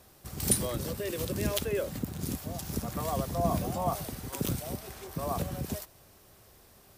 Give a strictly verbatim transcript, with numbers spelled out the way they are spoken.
Bota aí, levanta bem alto aí, ó. Vai pra lá, vai pra lá, vai pra lá. Vai pra lá.